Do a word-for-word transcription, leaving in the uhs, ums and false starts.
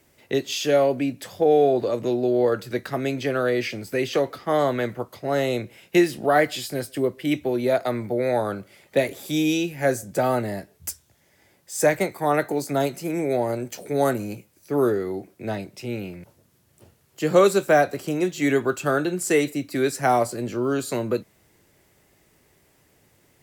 It shall be told of the Lord to the coming generations. They shall come and proclaim his righteousness to a people yet unborn, that he has done it. Second Chronicles nineteen one, twenty through nineteen. Jehoshaphat, the king of Judah, returned in safety to his house in Jerusalem, but